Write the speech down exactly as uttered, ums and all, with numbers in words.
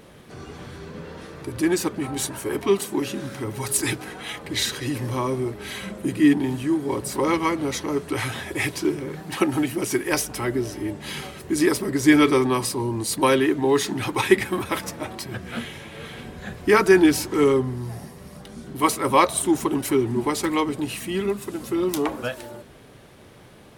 Der Dennis hat mich ein bisschen veräppelt, wo ich ihm per WhatsApp geschrieben habe, wir gehen in Juror zwei rein. Da schreibt er, er hätte noch nicht mal den ersten Teil gesehen. Bis ich erst mal gesehen hat, dass er noch so ein Smiley-Emotion dabei gemacht hatte. Ja, Dennis, ähm, was erwartest du von dem Film? Du weißt ja, glaube ich, nicht viel von dem Film, ne?